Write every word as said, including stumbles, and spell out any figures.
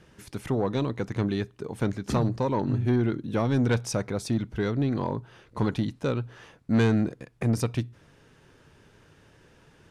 efter frågan och att det kan bli ett offentligt samtal om hur gör vi en rättssäker asylprövning av konvertiter. Men hennes artikel